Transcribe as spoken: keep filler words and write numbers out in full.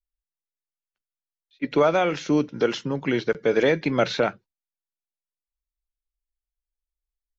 Situada al sud dels nuclis de Pedret i Marçà.